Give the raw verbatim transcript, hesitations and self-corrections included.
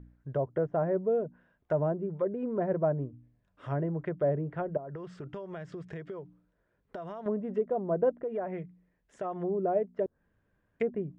Doctor Sahib, तव्हांजी वॾी महिरबानी। हाणे मूंखे पहिरीं खां ॾाढो सुठो महसूसु थिए पियो। तव्हां मुंहिंजी जेका मदद कई आहे, सा मूं लाइ चङी थी।